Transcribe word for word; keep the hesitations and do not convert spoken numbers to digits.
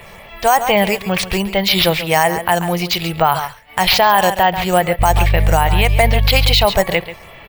Toate în ritmul sprinten și jovial al muzicii lui Bach. Așa a arătat ziua de patru februarie pentru cei ce și-au petrecut